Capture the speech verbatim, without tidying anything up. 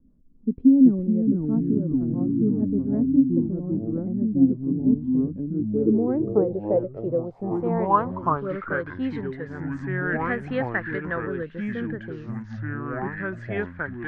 The pianoing of the popular parts who had the directness that belonged to energetic conviction were the more inclined to credit Tito with sincerity and his political adhesion to them, because he affected no religious sympathies. Because he affected